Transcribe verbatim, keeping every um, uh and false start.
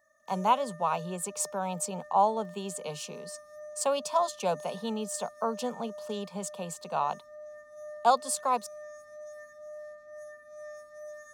and that is why he is experiencing all of these issues. So he tells Job that he needs to urgently plead his case to God. El describes